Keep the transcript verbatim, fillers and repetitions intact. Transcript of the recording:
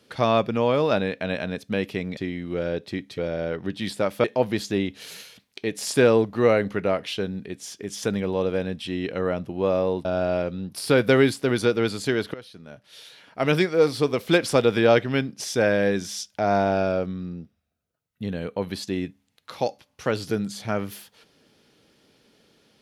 carbon oil, and it, and, it, and it's making to uh, to to uh, reduce that. Obviously, it's still growing production. It's it's sending a lot of energy around the world. Um, so there is there is a there is a serious question there. I mean, I think the sort of the flip side of the argument says, um, you know, obviously COP presidents have